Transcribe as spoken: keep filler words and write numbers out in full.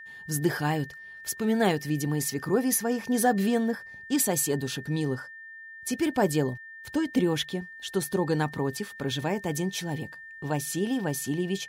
Вздыхают, вспоминают, видимо, и свекровей своих незабвенных, и соседушек милых. Теперь по делу. В той трёшке, что строго напротив, проживает один человек — Василий Васильевич